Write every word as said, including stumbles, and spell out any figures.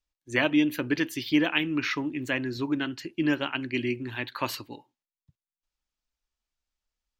Serbien verbittet sich jede Einmischung in seine sogenannte innere Angelegenheit Kosovo.